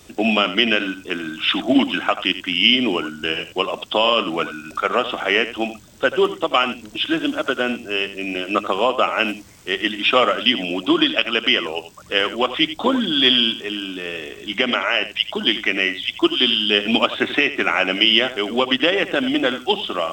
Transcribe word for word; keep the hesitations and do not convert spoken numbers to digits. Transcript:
هم من الشهود الحقيقيين والأبطال والكرسوا حياتهم، فدول طبعا مش لازم أبدا نتغاضى عن الإشارة ليهم، ودول الأغلبية العظمى. وفي كل الجماعات، في كل الكنائس، في كل المؤسسات العالمية، وبداية من الأسرة